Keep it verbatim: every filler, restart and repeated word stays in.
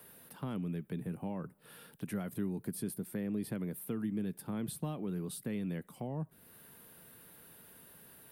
time when they've been hit hard. The drive-thru will consist of families having a thirty-minute time slot where they will stay in their car